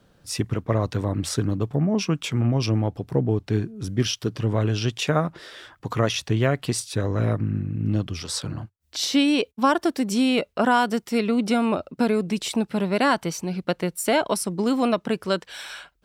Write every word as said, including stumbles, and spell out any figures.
ці препарати вам сильно допоможуть, ми можемо попробувати збільшити тривалість життя, покращити якість, але не дуже сильно. Чи варто тоді радити людям періодично перевірятись на гепатит С, особливо, наприклад,